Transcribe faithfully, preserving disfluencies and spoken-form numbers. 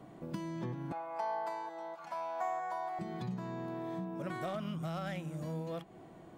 When I've done my work,